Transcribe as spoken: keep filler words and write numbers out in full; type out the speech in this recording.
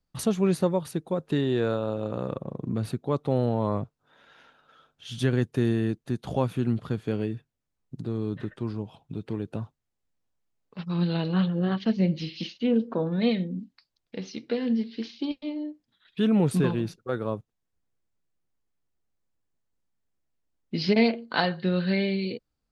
Ça, je voulais savoir, c'est quoi tes, euh, bah, c'est quoi ton, euh, je dirais tes, tes trois films préférés de, de toujours, de tous les temps. Oh là là là là, ça c'est difficile quand même. C'est super difficile. Film ou série, Bon, c'est pas grave. j'ai adoré.